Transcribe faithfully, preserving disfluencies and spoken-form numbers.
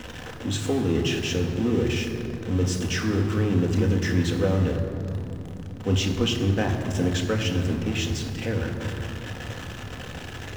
whose foliage showed bluish amidst the truer green of the other trees around it, when she pushed me back with an expression of impatience and terror.